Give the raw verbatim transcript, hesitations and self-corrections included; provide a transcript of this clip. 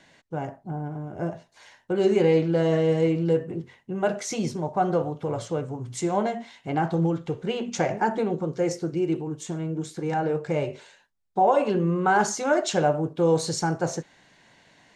Cioè, eh, eh, voglio dire, il, il- il marxismo, quando ha avuto la sua evoluzione, è nato molto prima, cioè è nato in un contesto di rivoluzione industriale, ok. Poi il massimo ce l'ha avuto sessanta